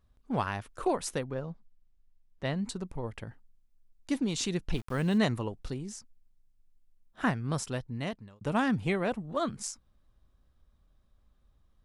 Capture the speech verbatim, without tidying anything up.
Why, of course they will. Then to the porter. Give me a sheet of paper and an envelope, please. I must let Ned know that I am here at once.